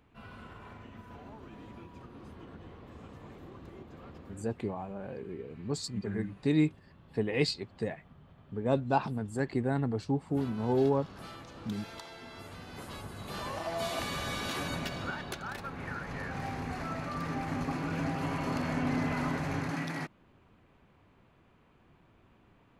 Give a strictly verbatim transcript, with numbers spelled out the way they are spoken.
زكي وعلى، بص انت مم. جبت لي في العشق بتاعي بجد. احمد زكي ده انا بشوفه ان هو من